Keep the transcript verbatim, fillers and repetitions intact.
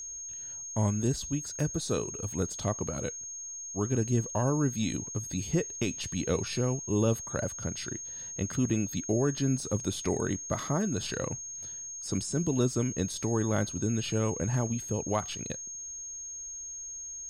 On this week's episode of Let's Talk About It, we're going to give our review of the hit H B O show Lovecraft Country, including the origins of the story behind the show, some symbolism and storylines within the show, and how we felt watching it.